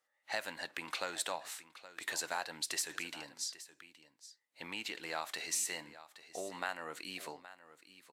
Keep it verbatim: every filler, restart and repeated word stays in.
Heaven had been closed off because of Adam's disobedience. Immediately after his sin, all manner of evil